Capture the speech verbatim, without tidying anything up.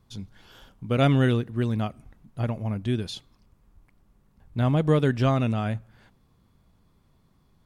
but I'm really, really not, I don't want to do this. Now, my brother John and I,